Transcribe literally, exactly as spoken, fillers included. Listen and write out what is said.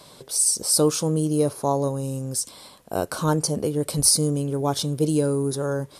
social media followings, uh, content that you're consuming, you're watching videos or